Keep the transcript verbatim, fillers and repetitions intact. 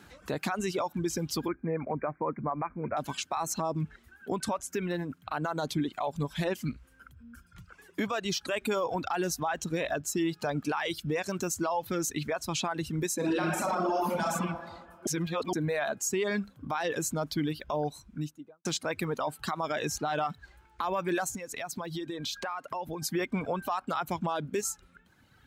der kann sich auch ein bisschen zurücknehmen und das sollte man machen und einfach Spaß haben und trotzdem den anderen natürlich auch noch helfen. Über die Strecke und alles weitere erzähle ich dann gleich während des Laufes. Ich werde es wahrscheinlich ein bisschen langsamer laufen lassen, ein bisschen mehr erzählen, weil es natürlich auch nicht die ganze Strecke mit auf Kamera ist, leider. Aber wir lassen jetzt erstmal hier den Start auf uns wirken und warten einfach mal, bis